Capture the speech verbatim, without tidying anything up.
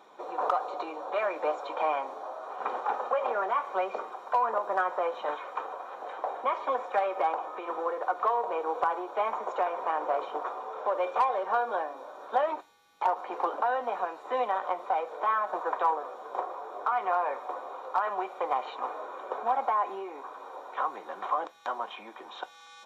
You've got to do the very best you can, whether you're an athlete or an organisation. National Australia Bank has been awarded a gold medal by the Advance Australia Foundation for their tailored home loan. Loans help people own their homes sooner and save thousands of dollars. I know. I'm with the National. What about you? Come in and find out how much you can save.